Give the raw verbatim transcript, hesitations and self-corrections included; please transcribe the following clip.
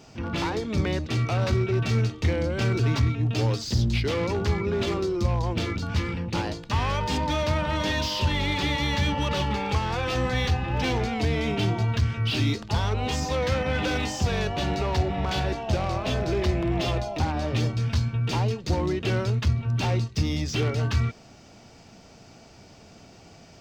I met a little girl, he was strolling along. I asked her if she would have married to me. She answered and said, no, my darling, not I. I worried her, I teased her.